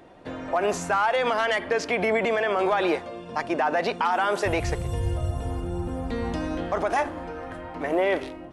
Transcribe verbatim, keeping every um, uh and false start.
और इन सारे महान एक्टर्स की डीवीडी मैंने मंगवा ली है ताकि दादाजी आराम से देख सके। और पता है मैंने